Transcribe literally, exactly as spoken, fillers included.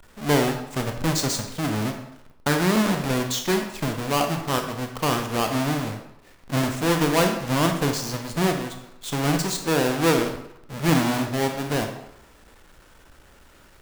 Lord, for the Princess of Healing, I ran my blade straight through the rotten part of Okar's rotten ruler, and before the white, drawn faces of his nobles, Sir Wences all rode, grinning in horrible death.